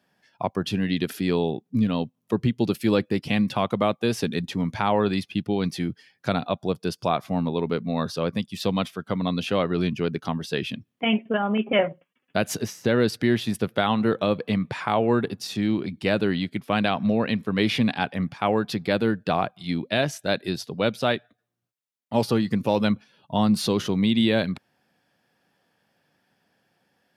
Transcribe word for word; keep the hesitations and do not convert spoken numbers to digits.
opportunity to feel, you know, for people to feel like they can talk about this and, and to empower these people and to kind of uplift this platform a little bit more. So I thank you so much for coming on the show. I really enjoyed the conversation. Thanks, Will. Me too. That's Sarah Spears. She's the founder of Empowered Together. You can find out more information at empowered together dot U S. That is the website. Also, you can follow them on social media.